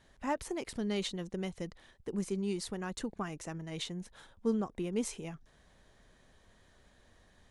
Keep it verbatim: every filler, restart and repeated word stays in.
Perhaps an explanation of the method that was in use when I took my examinations will not be amiss here.